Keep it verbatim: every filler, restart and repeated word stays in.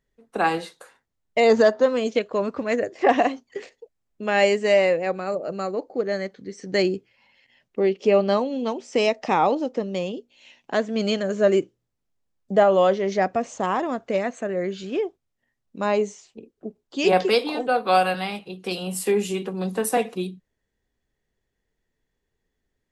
Trágico. É, exatamente, é cômico, mas é trágico. Mas é, é uma, uma loucura, né? Tudo isso daí. Porque eu não, não sei a causa também. As meninas ali da loja já passaram até essa alergia, mas o E que é que. período com- agora, né? E tem surgido muito essa gripe.